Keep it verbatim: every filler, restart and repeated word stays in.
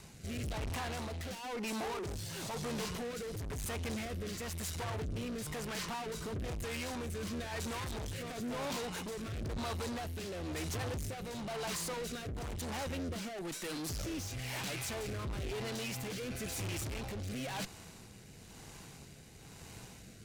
These like kind of a cloud immortal. Open the portal to the second heaven just to spar with demons, cause my power compared to humans is not normal. Abnormal, remind them of a Nephilim. They jealous of them, but like souls not going to heaven, the hell with them. Sheesh, I turn on my enemies to entities. Incomplete, I